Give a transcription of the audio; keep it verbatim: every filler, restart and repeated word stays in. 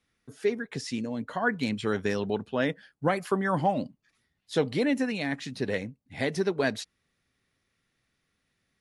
favorite casino and card games are available to play right from your home. So get into the action today. Head to the website